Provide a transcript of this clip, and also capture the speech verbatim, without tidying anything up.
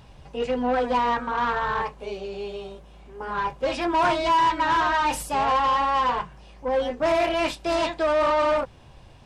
Ты же моя мати, мати ж моя Нася, ой береш ти то.